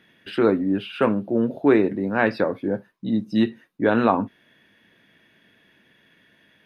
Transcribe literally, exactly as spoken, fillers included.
设于圣公会灵爱小学以及元朗